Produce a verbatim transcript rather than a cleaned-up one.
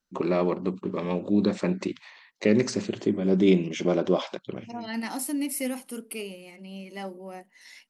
كلها برضه بتبقى موجودة، فانت كأنك سافرتي بلدين مش بلد واحدة كمان اه، يعني. انا اصلا نفسي اروح تركيا، يعني لو